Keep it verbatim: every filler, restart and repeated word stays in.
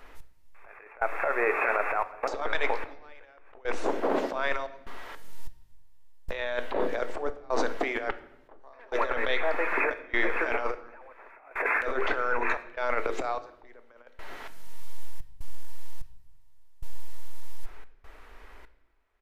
So I'm going to line up with final, and at four thousand feet, I'm probably going to make maybe another, another turn. We'll come down at one thousand feet a minute.